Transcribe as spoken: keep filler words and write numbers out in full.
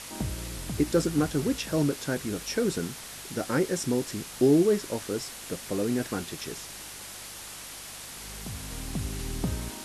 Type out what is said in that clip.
It doesn't matter which helmet type you have chosen, the I S Multi always offers the following advantages.